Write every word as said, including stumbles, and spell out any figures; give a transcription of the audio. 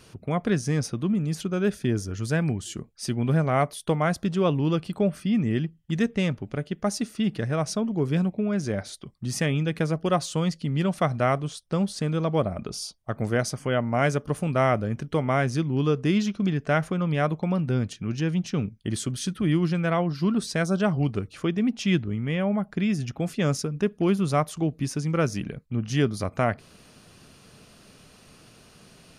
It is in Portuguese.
com a presença do ministro da Defesa, José Múcio. Segundo relatos, Tomás pediu a Lula que confie nele e dê tempo para que pacifique a relação do governo com o Exército. Disse ainda que as apurações que miram fardados estão sendo elaboradas. A conversa foi a mais aprofundada entre Tomás e Lula desde que o militar foi nomeado comandante, no dia vinte e um. Ele substituiu o general Júlio César de Arruda, que foi demitido em meio a uma crise de confiança depois dos atos golpistas em Brasília. No dia dos ataques,